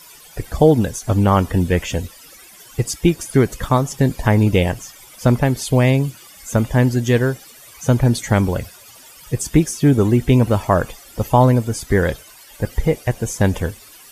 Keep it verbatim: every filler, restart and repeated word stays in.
The coldness of non-conviction. It speaks through its constant tiny dance, sometimes swaying, sometimes a jitter, sometimes trembling. It speaks through the leaping of the heart, the falling of the spirit, the pit at the center,